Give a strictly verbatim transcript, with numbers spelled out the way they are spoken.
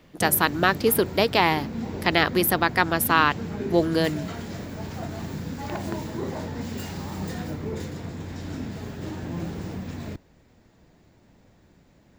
จัดสรรมากที่สุดได้แก่คณะวิศวกรรมศาสตร์วงเงิน